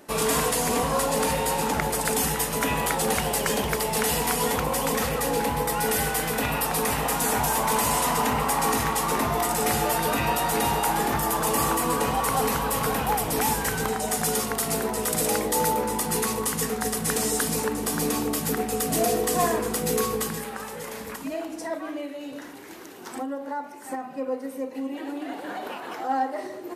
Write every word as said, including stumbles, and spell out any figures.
सबके वजह से पूरी हुई और